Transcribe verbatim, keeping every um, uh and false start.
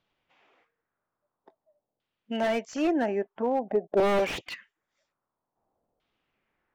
найди на ютубе дождь